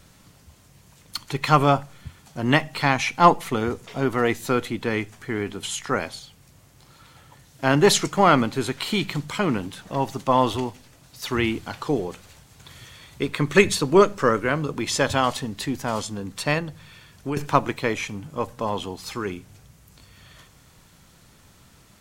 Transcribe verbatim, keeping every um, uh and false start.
to cover a net cash outflow over a thirty-day period of stress. And this requirement is a key component of the Basel three Accord. It completes the work programme that we set out in two thousand ten with publication of Basel three.